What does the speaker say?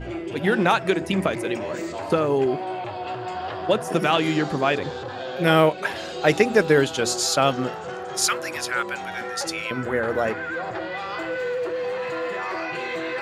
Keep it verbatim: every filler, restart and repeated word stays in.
but you're not good at team fights anymore. So what's the value you're providing? No, I think that there's just some something has happened within this team where like